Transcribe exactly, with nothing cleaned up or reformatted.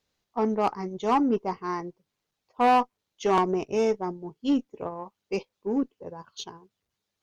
آن را انجام می‌دهند تا جامعه و محیط را بهبود ببخشند.